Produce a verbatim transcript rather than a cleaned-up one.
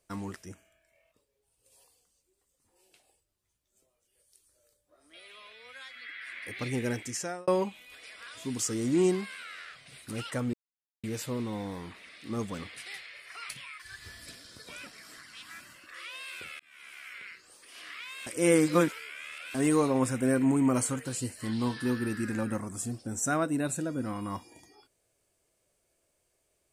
La multi. El parking garantizado. Super Saiyajin. No hay cambio. Y eso no, no es bueno. Eh, gol. Amigo, vamos a tener muy mala suerte. Así es que no creo que le tire la otra rotación. Pensaba tirársela, pero no.